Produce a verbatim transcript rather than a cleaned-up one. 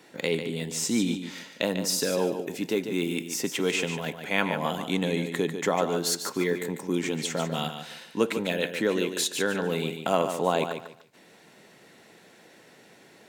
A, B, and C. And so if you take the situation like Pamela, you know, you could draw those clear conclusions from uh, looking at it purely externally of like,